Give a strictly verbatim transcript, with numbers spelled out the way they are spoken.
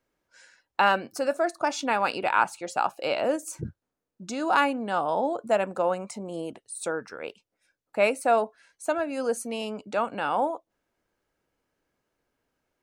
Um, so the first question I want you to ask yourself is, do I know that I'm going to need surgery? Okay, so some of you listening don't know.